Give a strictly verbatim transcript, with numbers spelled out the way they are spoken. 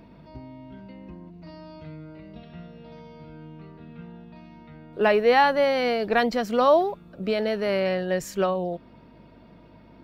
La idea de Granja Slow viene del slow.